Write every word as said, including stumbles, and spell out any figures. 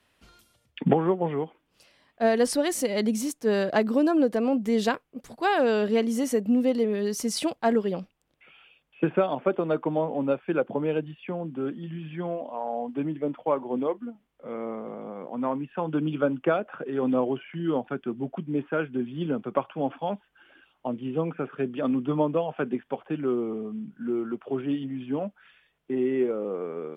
Bonjour, bonjour. Euh, la soirée, c'est, elle existe à Grenoble notamment déjà. Pourquoi euh, réaliser cette nouvelle session à Lorient ? C'est ça. En fait, on a, comment, on a fait la première édition de Illusion en deux mille vingt-trois à Grenoble. Euh, on a remis ça en deux mille vingt-quatre et on a reçu en fait beaucoup de messages de villes un peu partout en France en disant que ça serait bien, en nous demandant en fait d'exporter le, le, le projet Illusion. Et, euh,